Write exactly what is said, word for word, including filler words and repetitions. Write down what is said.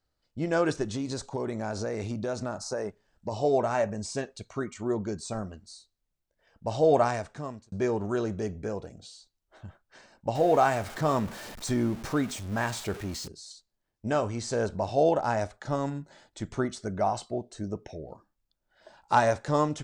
You notice that Jesus, quoting Isaiah, he does not say, behold, I have been sent to preach real good sermons. Behold, I have come to build really big buildings. Behold, I have come to preach masterpieces. No, he says, behold, I have come to preach the gospel to the poor. I have come to